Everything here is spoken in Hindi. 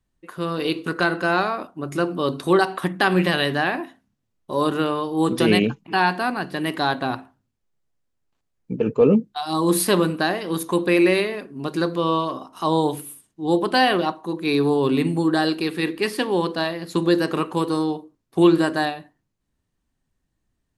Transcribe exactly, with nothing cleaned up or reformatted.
एक एक प्रकार का, मतलब थोड़ा खट्टा मीठा रहता है। और वो चने का जी आटा आता है ना, चने का आटा, बिल्कुल। अ, उससे बनता है। उसको पहले, मतलब अ, वो वो पता है आपको कि वो नींबू डाल के फिर कैसे वो होता है, सुबह तक रखो तो फूल जाता है।